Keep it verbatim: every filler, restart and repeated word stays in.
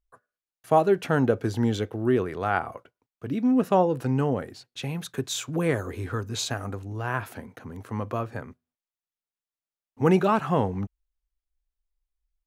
Father turned up his music really loud, but even with all of the noise, James could swear he heard the sound of laughing coming from above him. When he got home,